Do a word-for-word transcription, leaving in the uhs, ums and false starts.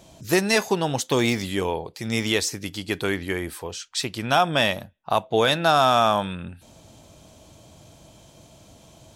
Δεν έχουν όμως το ίδιο, την ίδια αισθητική και το ίδιο ύφος. Ξεκινάμε από ένα